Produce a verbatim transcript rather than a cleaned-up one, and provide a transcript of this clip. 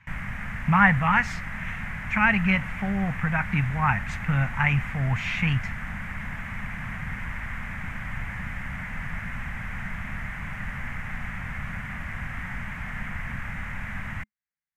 My advice, try to get four productive wipes per A four sheet.